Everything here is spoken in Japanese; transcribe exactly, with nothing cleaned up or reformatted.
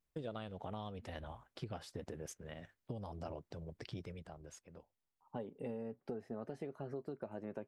じゃないのかな、みたいな気がしててですね。どうなんだろうって思って聞いてみたんですけど。はい。えーっとですね、私が仮想通貨始めた